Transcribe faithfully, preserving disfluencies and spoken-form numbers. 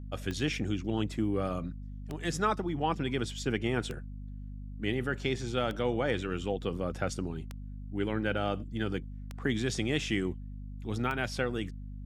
a physician who's willing to, um, it's not that we want them to give a specific answer. Many of our cases uh, go away as a result of uh, testimony. We learned that, uh, you know, the pre-existing issue was not necessarily